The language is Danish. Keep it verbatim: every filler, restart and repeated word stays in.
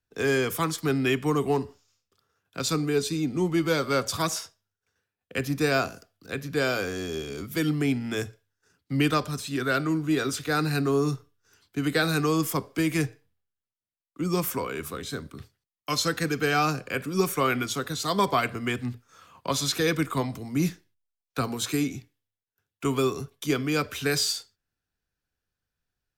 øh, franskmændene i bund og grund. Altså sådan vil jeg sige, nu er vi ved at være træt af de der, af de der øh, velmenende midterpartier der. Nu vil vi altså gerne have noget, vi vil gerne have noget fra begge yderfløje for eksempel. Og så kan det være, at yderfløjene så kan samarbejde med midten, og så skabe et kompromis, der måske, du ved, giver mere plads